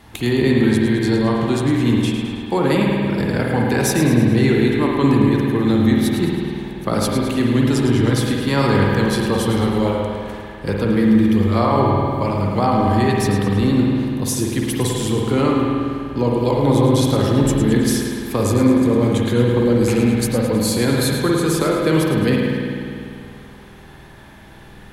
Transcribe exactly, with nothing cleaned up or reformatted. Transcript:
que em dois mil e dezenove para dois mil e vinte. Porém, é, acontece em meio aí de uma pandemia do coronavírus que faz com que muitas regiões fiquem alerta. Temos situações agora é, também no litoral, Paranaguá, Morretes, Antolina. Nossas equipes estão se deslocando. Logo, logo nós vamos estar juntos com eles, fazendo um trabalho de campo, analisando o que está acontecendo. Se for necessário, temos também